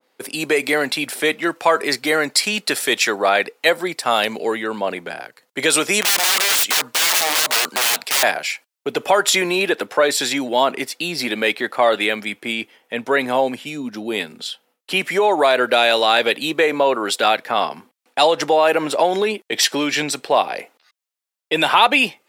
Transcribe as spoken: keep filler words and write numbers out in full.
With eBay Guaranteed Fit, your part is guaranteed to fit your ride every time or your money back. Because with eBay Motors, you're buying rubber, not cash. With the parts you need at the prices you want, it's easy to make your car the M V P and bring home huge wins. Keep your ride or die alive at ebay motors dot com. Eligible items only, exclusions apply. In the hobby,